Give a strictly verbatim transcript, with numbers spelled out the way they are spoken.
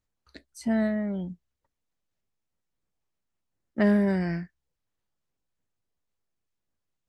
ใช่อ่า